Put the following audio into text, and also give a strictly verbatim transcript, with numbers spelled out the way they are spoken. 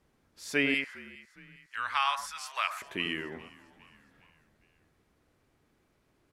See, your house is left to you.